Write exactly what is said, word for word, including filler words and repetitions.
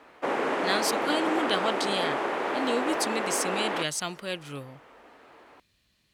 Nanso kwan no mu da hɔ den a, ɛnea obetumi de sima aduasa mpo aduro hɔ.